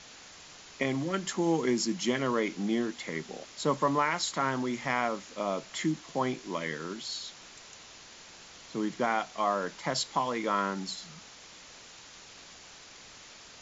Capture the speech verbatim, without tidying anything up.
And one tool is a generate near table. So from last time we have uh, two point layers. So we've got our test polygons